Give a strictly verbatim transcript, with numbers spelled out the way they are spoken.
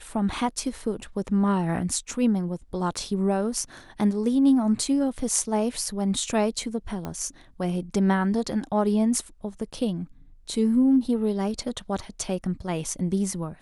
From head to foot with mire and streaming with blood he rose, and leaning on two of his slaves went straight to the palace, where he demanded an audience of the king, to whom he related what had taken place in these words.